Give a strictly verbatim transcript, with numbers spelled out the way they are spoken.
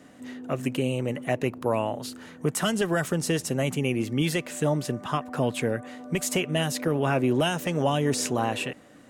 of the game and epic brawls. With tons of references to nineteen eighties music, films, and pop culture, Mixtape Massacre will have you laughing while you're slashing.